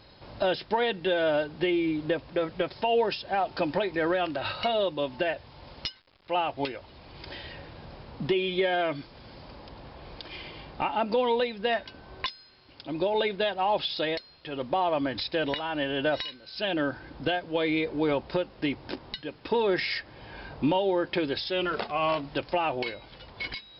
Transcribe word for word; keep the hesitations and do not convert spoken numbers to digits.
uh, spread uh, the, the, the, the force out completely around the hub of that flywheel. The uh, I, I'm going to leave that I'm going to leave that offset to the bottom instead of lining it up in the center. That way it will put the, the push more to the center of the flywheel.